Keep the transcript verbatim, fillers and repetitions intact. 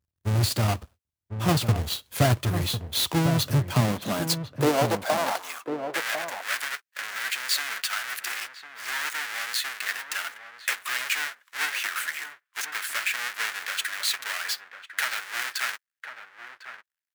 When we stop, hospitals, factories, schools, and power plants, they all depend on you. They all depend on you. Whether emergency or time of day, you're the ones who get it done. At Grainger, we're here for you with professional-grade industrial supplies. Cut on real-time.